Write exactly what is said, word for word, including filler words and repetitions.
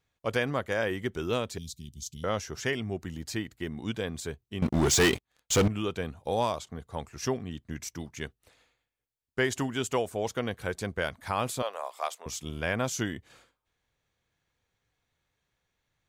Og Danmark er ikke bedre til at skabe større social mobilitet gennem uddannelse end U S A. Sådan lyder den overraskende konklusion i et nyt studie. Bag studiet står forskerne Christian Bernt Carlsson og Rasmus Landersø.